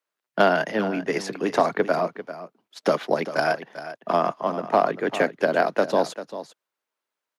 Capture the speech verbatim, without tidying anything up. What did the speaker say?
Uh, and we basically uh, and we talk basically about, about stuff like stuff that, like that uh, on the pod. Go check that out. That's also